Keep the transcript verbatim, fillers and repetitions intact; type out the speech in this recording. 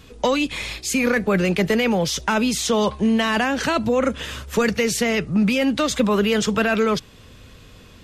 Hoy sí recuerden que tenemos aviso naranja por fuertes eh, vientos que podrían superar los